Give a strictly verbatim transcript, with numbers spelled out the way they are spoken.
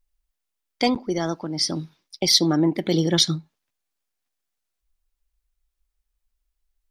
Ten cuidado con eso. Es sumamente peligroso.